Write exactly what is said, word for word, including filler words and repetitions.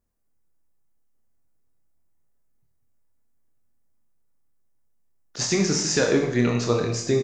Das Ding ist, es ist ja irgendwie in unseren Instinkten